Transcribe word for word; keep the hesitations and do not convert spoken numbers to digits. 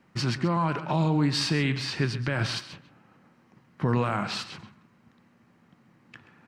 He says, God always saves his best for last.